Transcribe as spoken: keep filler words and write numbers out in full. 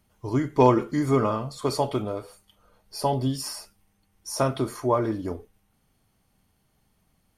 Rue Paul Huvelin, soixante-neuf, cent dix Sainte-Foy-lès-Lyon